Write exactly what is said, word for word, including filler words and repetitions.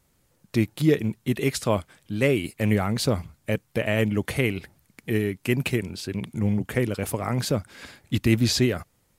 det giver en, et ekstra lag af nuancer, at der er en lokal øh, genkendelse, nogle lokale referencer i det, vi ser.